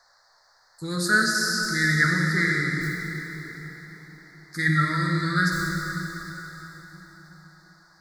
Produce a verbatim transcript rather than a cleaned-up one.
cosas que digamos que, que no, no des